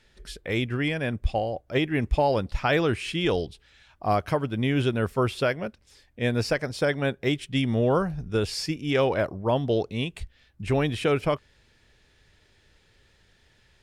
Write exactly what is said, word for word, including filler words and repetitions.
Adrian and Paul, Adrian Paul and Tyler Shields uh, covered the news in their first segment. In the second segment, H D Moore, the C E O at Rumble Incorporated, joined the show to talk